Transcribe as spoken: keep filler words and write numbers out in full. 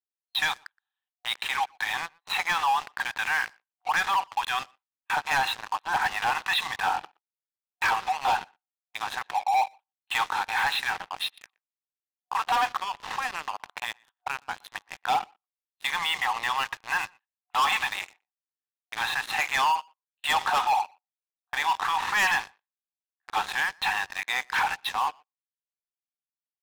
즉, 이 기록된 새겨놓은 글들을 오래도록 보존하게 하시는 것은 아니라는 뜻입니다. 당분간 이것을 보고 기억하게 하시려는 것이죠. 그렇다면 그 후에는 어떻게 할 말씀입니까? 지금 이 명령을 듣는 너희들이 이것을 새겨 기억하고 그리고 그 후에는 그것을 자녀들에게 가르쳐